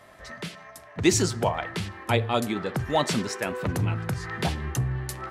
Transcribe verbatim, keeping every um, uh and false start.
This is why I argue that quants understand fundamentals better.